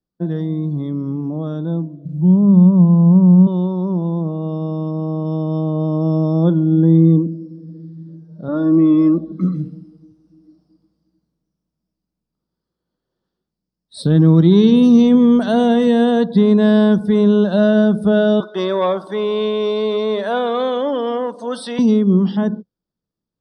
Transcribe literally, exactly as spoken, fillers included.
عليهم ولا الضالين آمين. سنريهم آياتنا في الآفاق وفي أنفسهم حتى